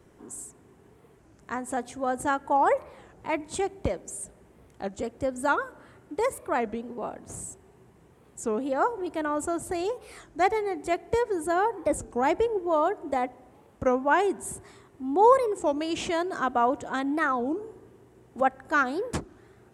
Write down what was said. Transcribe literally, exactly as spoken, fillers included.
And such words are called adjectives. Adjectives are describing words. So here we can also say that an adjective is a describing word that provides more information about a noun, what kind,